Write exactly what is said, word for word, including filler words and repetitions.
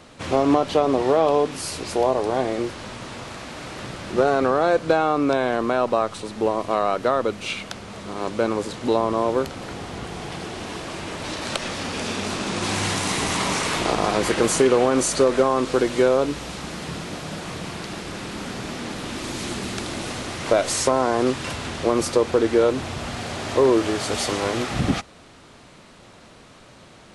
Not much on the roads, just a lot of rain. Then right down there, mailbox was blown, or uh, garbage uh, bin was blown over. Uh, as you can see, the wind's still going pretty good. That sign, wind's still pretty good. Oh, geez, there's some rain.